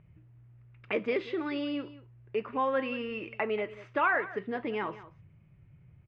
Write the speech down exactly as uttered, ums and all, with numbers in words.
Additionally, equality, I mean, it starts, if nothing else,